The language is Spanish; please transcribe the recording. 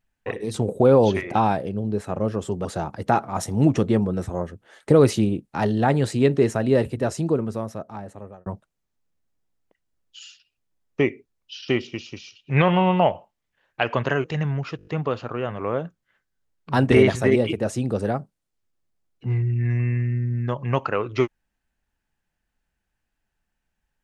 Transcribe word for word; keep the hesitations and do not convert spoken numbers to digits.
porque es un juego que Sí, está en un desarrollo, sub- o sea, está hace mucho tiempo en desarrollo. Creo que si al año siguiente de salida del G T A cinco lo empezamos a, a desarrollar, ¿no? sí, sí, sí, sí, sí. No, no, no, no. Al contrario, tienen mucho tiempo desarrollándolo, ¿eh? Antes de la Desde salida del que... G T A cinco, ¿será? Mm, No, no creo. Yo